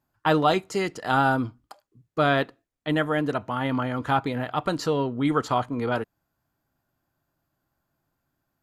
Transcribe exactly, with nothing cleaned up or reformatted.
I liked it, um, but I never ended up buying my own copy. And I, up until we were talking about it